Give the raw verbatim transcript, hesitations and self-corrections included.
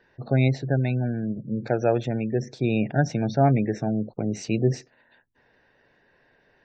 Eu conheço também um, um casal de amigas que, assim, não são amigas, são conhecidas,